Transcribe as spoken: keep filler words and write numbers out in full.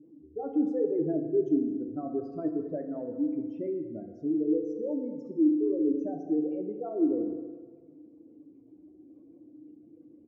Doctors say they have visions of how this type of technology could change medicine, though it still needs to be thoroughly tested and evaluated.